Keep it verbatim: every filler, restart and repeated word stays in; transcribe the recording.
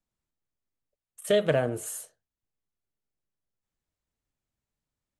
Severance.